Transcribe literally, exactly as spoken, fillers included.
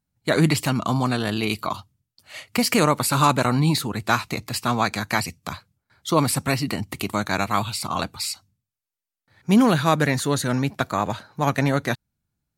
Ja yhdistelmä on monelle liikaa. Keski-Euroopassa Haber on niin suuri tähti, että sitä on vaikea käsittää. Suomessa presidenttikin voi käydä rauhassa Alepassa. Minulle Haberin suosion mittakaava valkeni oikeasti